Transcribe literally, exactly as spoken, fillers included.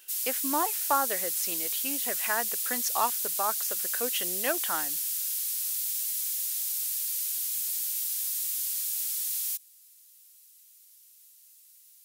If my father had seen it, he'd have had the prince off the box of the coach in no time.